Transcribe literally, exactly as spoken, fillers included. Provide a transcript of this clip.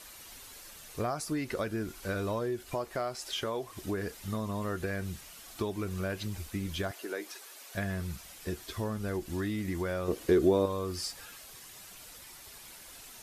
Last week I did a live podcast show with none other than Dublin legend The Ejaculate, and it turned out really well. It was